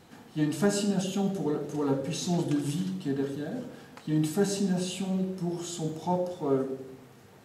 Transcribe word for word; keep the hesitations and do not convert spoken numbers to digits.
Il y a une fascination pour la, pour la puissance de vie qui est derrière. Il y a une fascination pour son propre